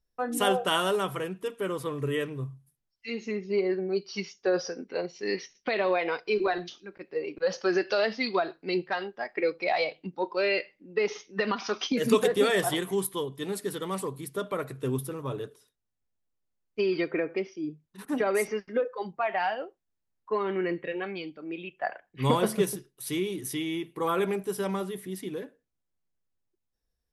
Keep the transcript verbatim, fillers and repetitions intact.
Oh, no. saltada en la frente, pero sonriendo. Sí, sí, sí, es muy chistoso, entonces, pero bueno, igual lo que te digo, después de todo eso, igual me encanta, creo que hay un poco de, de, de Es lo masoquismo que de te iba mi a decir parte. justo, tienes que ser masoquista para que te guste el ballet. Sí, yo creo que sí. Yo a veces lo he comparado con un entrenamiento militar. No, es que sí, sí, sí, probablemente sea más difícil, ¿eh?